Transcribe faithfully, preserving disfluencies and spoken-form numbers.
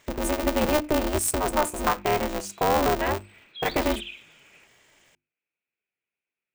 Inclusive, deveria ter isso nas nossas matérias de escola, né? Para que a gente